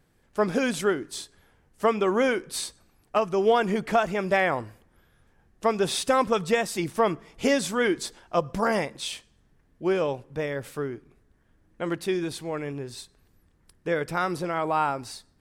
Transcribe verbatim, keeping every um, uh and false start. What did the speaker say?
From whose roots? From the roots of the one who cut him down. From the stump of Jesse, from his roots, a branch will bear fruit. Number two this morning is there are times in our lives